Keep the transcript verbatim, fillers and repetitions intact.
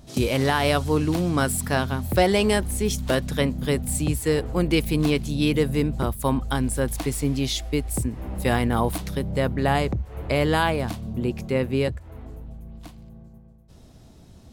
Die Elia Volumenmascara verlängert sichtbar trendpräzise und definiert jede Wimper vom Ansatz bis in die Spitzen. Für einen Auftritt, der bleibt. Elia, Blick, der wirkt.